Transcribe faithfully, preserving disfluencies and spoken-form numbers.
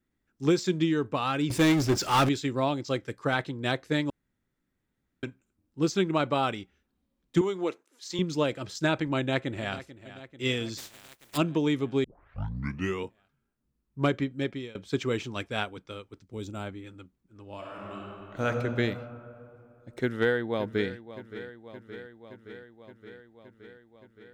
listen to your body things that's obviously wrong. It's like the cracking neck thing. Listening to my body, doing what seems like I'm snapping my neck in half is unbelievably to do. Might be maybe a situation like that with the with the poison ivy in the in the water. I don't know. That could be. It could very well be. Could very well be. Could very well be. Could very well be. Could very well be.